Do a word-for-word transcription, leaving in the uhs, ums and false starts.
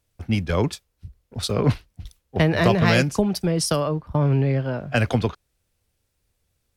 niet dood of zo. En, en hij komt meestal ook gewoon weer... Uh... En er komt ook